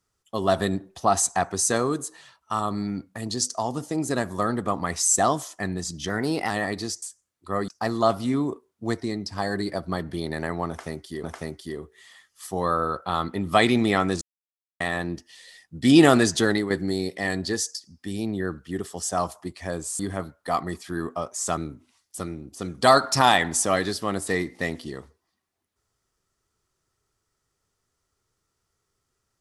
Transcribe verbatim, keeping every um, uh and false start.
eleven plus episodes. Um, and just all the things that I've learned about myself and this journey. And I just grow. I love you with the entirety of my being. And I want to thank you. Thank you for um, inviting me on this and being on this journey with me and just being your beautiful self, because you have got me through uh, some, some, some dark times. So I just want to say thank you.